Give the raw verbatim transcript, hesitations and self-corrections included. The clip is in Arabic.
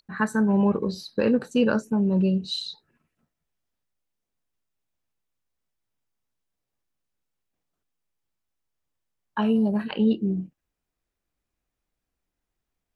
حسن ومرقص بقاله كتير اصلا ما جاش. ايوه ده حقيقي.